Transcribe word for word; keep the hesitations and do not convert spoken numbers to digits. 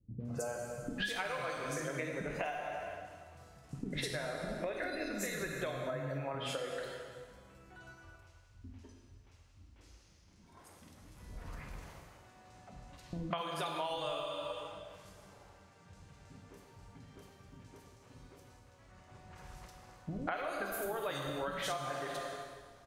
See, I don't like this thing. I'm getting rid of that. You know, like I do the things that don't like and want to strike. Oh, he's on Molo. I don't like the four like workshop